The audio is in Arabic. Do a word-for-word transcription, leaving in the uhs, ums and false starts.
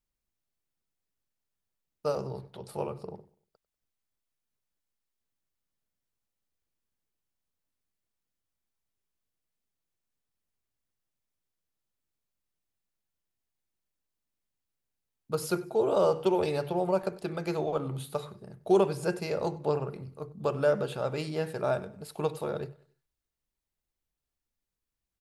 لا ده بتفرج طبعا. بس الكورة طول يعني طول عمرها كابتن ماجد هو اللي مستحوذ، يعني الكورة بالذات هي أكبر يعني أكبر لعبة شعبية في العالم، الناس كلها بتتفرج عليها.